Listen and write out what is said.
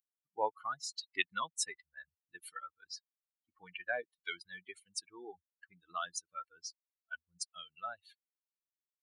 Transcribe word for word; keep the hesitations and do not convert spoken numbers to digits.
While Christ did not say to men, live for others, he pointed out that there was no difference at all between the lives of others and one's own life.